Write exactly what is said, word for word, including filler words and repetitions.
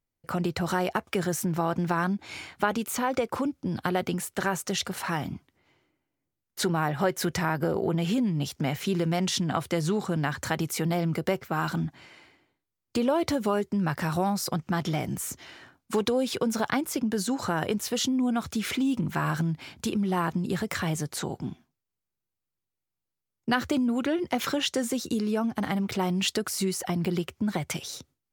Konditorei abgerissen worden waren, war die Zahl der Kunden allerdings drastisch gefallen. Zumal heutzutage ohnehin nicht mehr viele Menschen auf der Suche nach traditionellem Gebäck waren. Die Leute wollten Macarons und Madeleines, wodurch unsere einzigen Besucher inzwischen nur noch die Fliegen waren, die im Laden ihre Kreise zogen. Nach den Nudeln erfrischte sich Il Yong an einem kleinen Stück süß eingelegten Rettich.